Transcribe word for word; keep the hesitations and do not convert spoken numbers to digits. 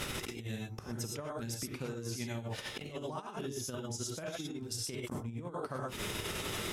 in Prince of Darkness, because, you know, in a lot of his films, especially with Escape from New York, are